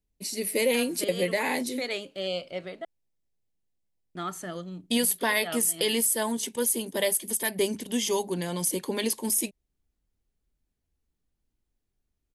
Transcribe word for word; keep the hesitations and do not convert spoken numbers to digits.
Diferente, é Bem verdade. diferente. É, é verdade. Nossa, é um- E os muito legal, parques, né? eles são tipo assim, parece que você tá dentro do jogo, né? Eu não sei como eles conseguem.